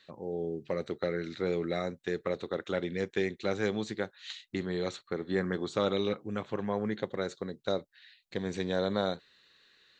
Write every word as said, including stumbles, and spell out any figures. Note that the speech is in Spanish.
o para tocar el redoblante, para tocar clarinete en clase de música y me iba súper bien. Me gustaba, era la- una forma única para desconectar, que me enseñaran a,